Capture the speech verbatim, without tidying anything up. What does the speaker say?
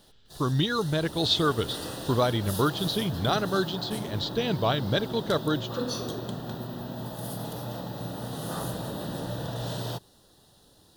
Premier Medical Service, providing emergency, non-emergency, and standby medical coverage.